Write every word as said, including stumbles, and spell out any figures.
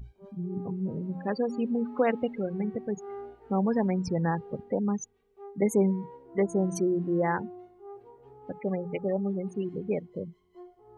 un caso así muy fuerte que obviamente pues no vamos a mencionar por temas de, sen- de sensibilidad, porque me dice que somos sensibles, ¿cierto?